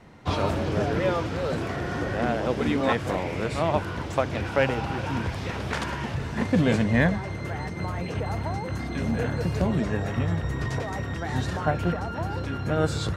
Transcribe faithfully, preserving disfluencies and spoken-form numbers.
Yeah, I'm good. Yeah, I hope what do you pay want? for all this? Oh, fucking Friday the thirteenth. I could live in here. I could totally live in here. Just crack it. No, this is